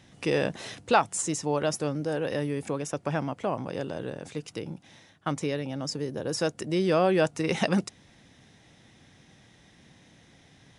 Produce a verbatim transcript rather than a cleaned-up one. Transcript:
plats i svåra stunder är ju ifrågasatt på hemmaplan vad gäller flyktinghanteringen och så vidare. Så att det gör ju att det även